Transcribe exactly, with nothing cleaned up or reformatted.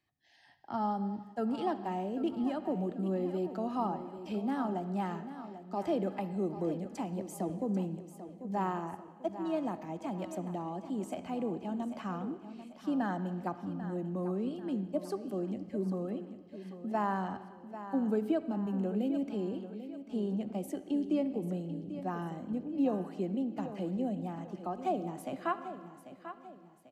Ờm, tớ nghĩ là cái định nghĩa của một người về câu hỏi thế nào là nhà có thể được ảnh hưởng bởi những trải nghiệm sống của mình. Và tất nhiên là cái trải nghiệm sống đó thì sẽ thay đổi theo năm tháng, khi mà mình gặp người mới, mình tiếp xúc với những thứ mới. Và cùng với việc mà mình lớn lên như thế thì những cái sự ưu tiên của mình và những điều khiến mình cảm thấy như ở nhà thì có thể là sẽ khác.